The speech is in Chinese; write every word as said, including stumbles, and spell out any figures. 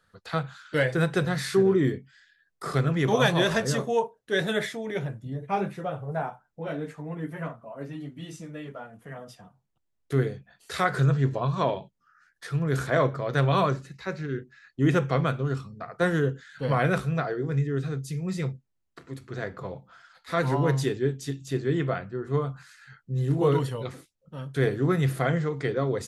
他对，但他但他失误率可能比王浩还要，我感觉他几乎对他的失误率很低，他的直板横打我感觉成功率非常高，而且隐蔽性那一板非常强。对，他可能比王浩成功率还要高，但王浩他他是由于他板板都是横打，但是马云的横打有一个问题就是他的进攻性不不太高，他只不过解决、哦、解解决一板，就是说你如果嗯对，如果你反手给到我